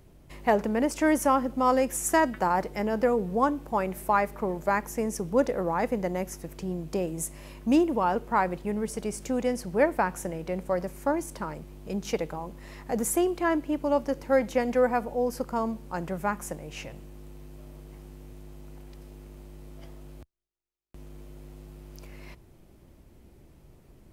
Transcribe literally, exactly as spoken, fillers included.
Health Minister Zahid Malik said that another one point five crore vaccines would arrive in the next fifteen days. Meanwhile, private university students were vaccinated for the first time in Chittagong. At the same time, people of the third gender have also come under vaccination.